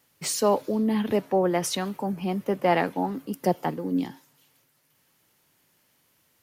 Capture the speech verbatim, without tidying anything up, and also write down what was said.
Realizó una repoblación con gentes de Aragón y Cataluña.